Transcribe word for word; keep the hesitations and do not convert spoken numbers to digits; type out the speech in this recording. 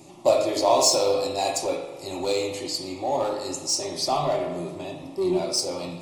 But there's also, and that's what in a way interests me more, is the singer-songwriter movement. Mm-hmm. You know, so in